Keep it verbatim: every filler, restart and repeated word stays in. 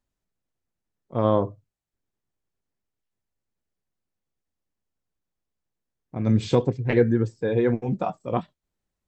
اه، انا مش شاطر في الحاجات دي بس هي ممتعة الصراحة.